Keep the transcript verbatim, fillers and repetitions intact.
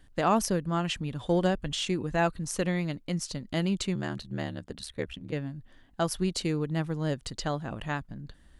They also admonished me to hold up and shoot without considering an instant any two mounted men of the description given, else we two would never live to tell how it happened.